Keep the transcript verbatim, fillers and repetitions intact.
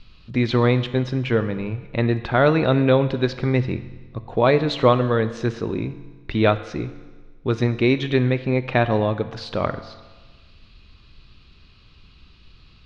these arrangements in Germany, and entirely unknown to this committee, a quiet astronomer in Sicily, Piazzi, was engaged in making a catalogue of the stars.